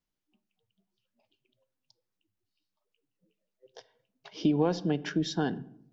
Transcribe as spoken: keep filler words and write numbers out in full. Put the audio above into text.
He was my true son.